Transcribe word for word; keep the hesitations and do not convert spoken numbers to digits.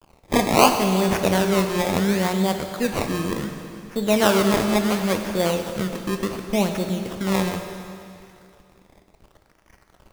I've often wished that I lived where I knew I never could see you, so then I would not have my heart flared and be disappointed in this morning.